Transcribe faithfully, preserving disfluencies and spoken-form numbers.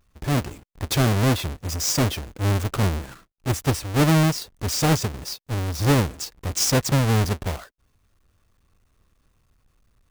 Packing, determination is essential in overcoming them. It's this willingness, decisiveness, and resilience that sets Marines apart.